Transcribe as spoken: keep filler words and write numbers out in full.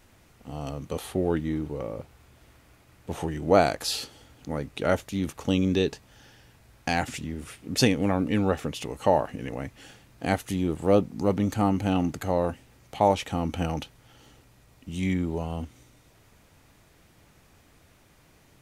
uh, before you uh, before you wax. Like after you've cleaned it, after you've I'm saying when I'm in reference to a car anyway. After you've rub rubbing compound the car, polish compound, you uh,